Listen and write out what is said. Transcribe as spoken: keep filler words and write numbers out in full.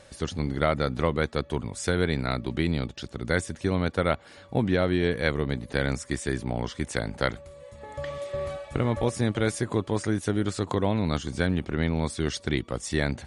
istočno od grada Drobeta Turnus Severi na dubini od četrdeset kilometara, objavio je Evromediteranski seizmološki centar. Prema posljednjem preseku od posljedica virusa korona u našoj zemlji preminulo su još tri pacijenta.